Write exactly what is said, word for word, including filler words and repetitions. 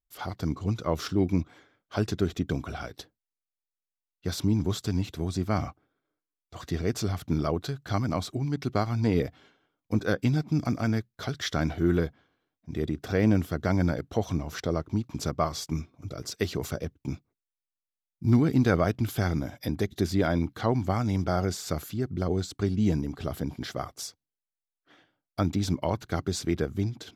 auf hartem Grund aufschlugen, hallte durch die Dunkelheit. Jasmin wusste nicht, wo sie war, doch die rätselhaften Laute kamen aus unmittelbarer Nähe und erinnerten an eine Kalksteinhöhle, in der die Tränen vergangener Epochen auf Stalagmiten zerbarsten und als Echo verebbten. Nur in der weiten Ferne entdeckte sie ein kaum wahrnehmbares saphirblaues Brillieren im klaffenden Schwarz. An diesem Ort gab es weder Wind